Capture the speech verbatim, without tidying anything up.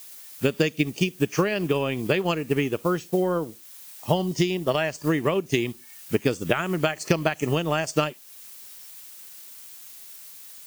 that they can keep the trend going. They want it to be the first four home team, the last three road team, because the Diamondbacks come back and win last night.